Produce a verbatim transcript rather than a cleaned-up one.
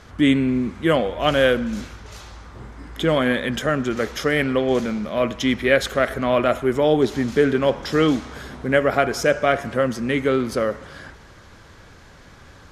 being, you know, on a, you know, in, in terms of like train load and all the G P S crack and all that, we've always been building up through. We never had a setback in terms of niggles or